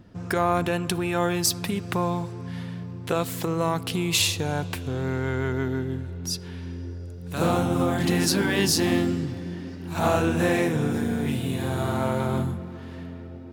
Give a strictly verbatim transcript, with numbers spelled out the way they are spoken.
God and we are his people, the flock he shepherds. The Lord is risen, Hallelujah.